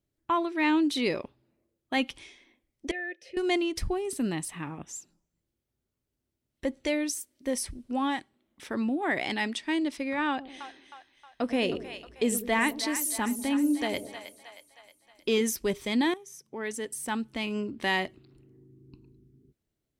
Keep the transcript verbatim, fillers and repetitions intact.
all around you. Like, there are too many toys in this house. But there's this want for more, and I'm trying to figure out, okay, okay is that just something that is within us, or is it something that